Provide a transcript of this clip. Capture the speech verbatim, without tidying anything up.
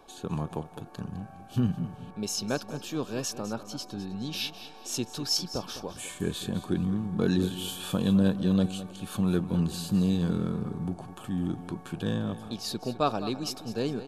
Ça me rapporte pas tellement. Mais si Matt Conture reste un artiste de niche, c'est aussi par choix. Je suis assez inconnu. Bah, les, enfin, il y en a, il y en a qui, qui font de la bande dessinée euh, beaucoup plus populaire. Il se compare à Lewis Trondheim,